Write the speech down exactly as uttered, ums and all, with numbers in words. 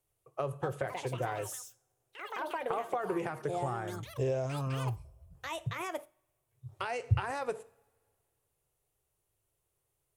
of perfection, guys. How far do we, How far do we have to yeah, climb? I yeah, I don't know. I, I have a... I, I have a...